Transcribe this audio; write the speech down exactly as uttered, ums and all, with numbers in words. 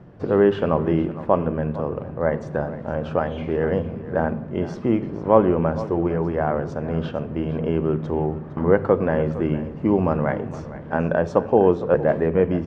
consideration of the fundamental rights that are enshrined therein, that it speaks volume as to where we are as a nation, being able to recognize the human rights. And I suppose uh, that there may be